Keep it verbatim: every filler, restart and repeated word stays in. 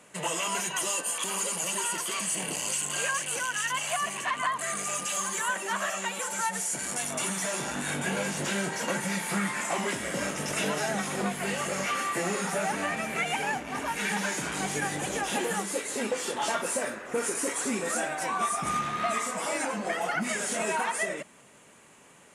sixteen or seventeen.